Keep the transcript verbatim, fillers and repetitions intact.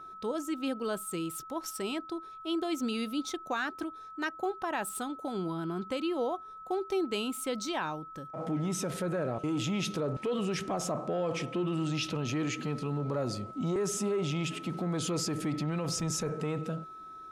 doze vírgula seis por cento em dois mil e vinte e quatro, na comparação com o ano anterior, com tendência de alta. A Polícia Federal registra todos os passaportes, todos os estrangeiros que entram no Brasil. E esse registro, que começou a ser feito em mil novecentos e setenta,